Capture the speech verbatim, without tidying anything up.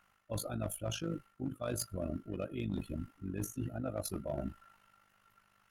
Aus einer Flasche und Reiskörnern oder Ähnlichem lässt sich eine Rassel bauen.